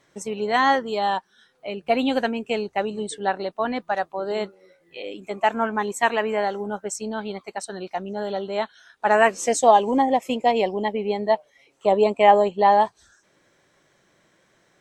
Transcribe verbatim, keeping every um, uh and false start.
sensibilidad y a el cariño que también que el Cabildo Insular le pone para poder eh, intentar normalizar la vida de algunos vecinos y en este caso en el camino de la aldea para dar acceso a algunas de las fincas y algunas viviendas que habían quedado aisladas